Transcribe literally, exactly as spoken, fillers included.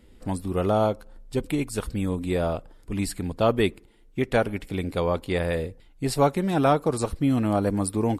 मजदूर हलाक जबकि एक जख्मी हो गया। पुलिस के मुताबिक ये टारगेट किलिंग का वाकया है। इस वाकये में हलाक और जख्मी होने वाले मजदूरों